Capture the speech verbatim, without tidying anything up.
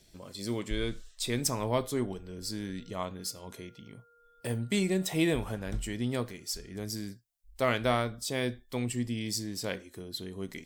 嘛，其实我觉得前场的话最稳的是 Giannis 然后 K D 嘛 ，M B 跟 Tatum 很难决定要给谁，但是当然大家现在东区第一是塞尔提克，所以会给